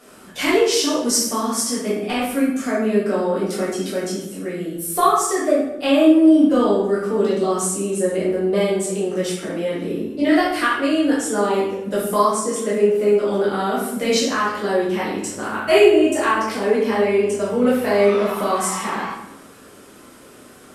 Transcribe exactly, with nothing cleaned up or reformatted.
Kenny's shot was faster than every Premier goal in twenty twenty-three, faster than any goal recorded last season in the men's English Premier League. You know that cat meme that's like the fastest living thing on earth? They should add Chloe Kelly to that. They need to add Chloe Kelly to the Hall of Fame of fast cat.